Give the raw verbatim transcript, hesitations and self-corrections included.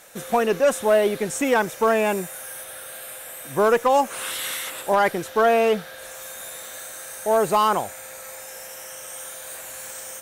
It's pointed this way. You can see I'm spraying vertical, or I can spray horizontal.